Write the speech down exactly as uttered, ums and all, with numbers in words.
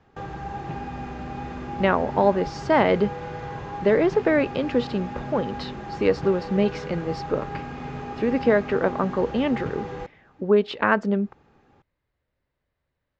Now, all this said, there is a very interesting point C S Lewis makes in this book, through the character of Uncle Andrew, which adds an